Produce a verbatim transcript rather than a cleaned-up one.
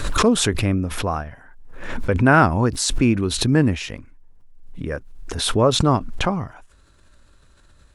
Closer came the flyer, but now its speed was diminishing. Yet this was not Tarth.